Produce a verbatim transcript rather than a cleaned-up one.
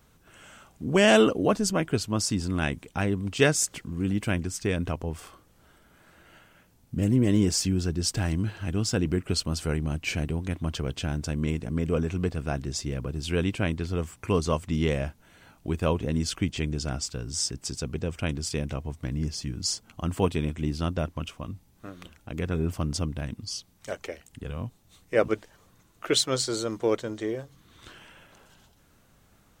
Well, what is my Christmas season like? I'm just really trying to stay on top of many, many issues at this time. I don't celebrate Christmas very much. I don't get much of a chance. I made I may do a little bit of that this year, but it's really trying to sort of close off the year without any screeching disasters. It's it's a bit of trying to stay on top of many issues. Unfortunately, it's not that much fun. Mm-hmm. I get a little fun sometimes. Okay. You know? Yeah, but Christmas is important to you?